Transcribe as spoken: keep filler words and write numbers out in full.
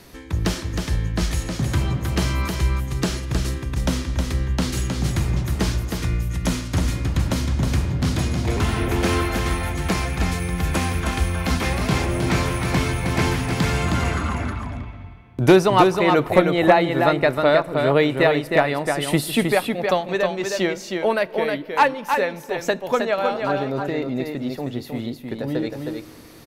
Deux ans, Deux après, ans le après premier le premier live vingt-quatre heures, je réitère l'expérience. Je suis super, super content, mesdames, messieurs, messieurs, on accueille Amixem pour cette première heure. Moi j'ai noté une expédition que j'ai suivie, que tu as fait avec